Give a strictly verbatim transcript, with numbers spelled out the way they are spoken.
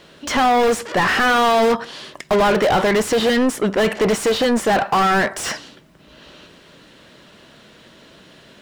details, the how, a lot of the other decisions, like the decisions that aren't